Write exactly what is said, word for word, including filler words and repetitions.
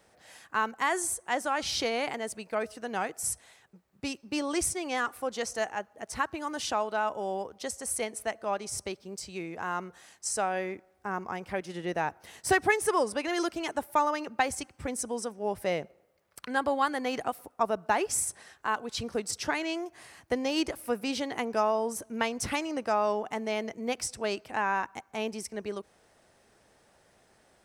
Um, as, as I share and as we go through the notes, be, be listening out for just a, a, a tapping on the shoulder or just a sense that God is speaking to you. Um, so um, I encourage you to do that. So principles, we're going to be looking at the following basic principles of warfare. Number one, the need of, of a base, uh, which includes training, the need for vision and goals, maintaining the goal, and then next week, uh, Andy's going to be looking